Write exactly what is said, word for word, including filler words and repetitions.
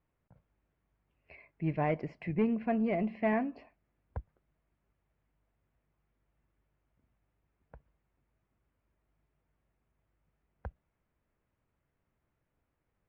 Wie weit ist Tübingen von hier entfernt?